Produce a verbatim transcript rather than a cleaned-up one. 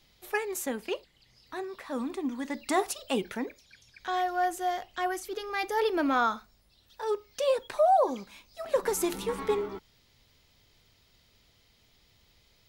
Friend Sophie, uncombed and with a dirty apron? I was, uh, I was feeding my dolly, Mama. Oh, dear Paul, you look as if you've been...